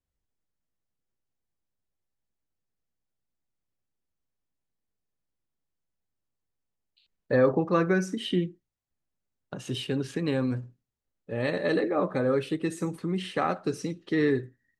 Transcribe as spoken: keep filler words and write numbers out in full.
É, o Conclave eu assisti. Assisti no cinema. É, é legal, cara. Eu achei que ia ser um filme chato, assim, porque